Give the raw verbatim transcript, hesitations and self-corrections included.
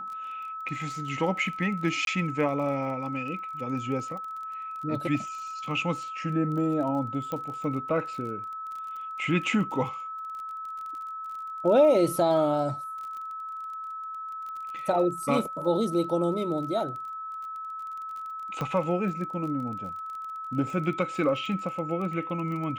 qui faisait du dropshipping de Chine vers la- l'Amérique, vers les U S A. Et Ok. puis, si- franchement, si tu les mets en deux cents pour cent de taxes, euh, tu les tues, quoi. Ouais, et ça, ça aussi Bah, favorise l'économie mondiale. ça favorise l'économie mondiale. Le fait de taxer la Chine, ça favorise l'économie mondiale.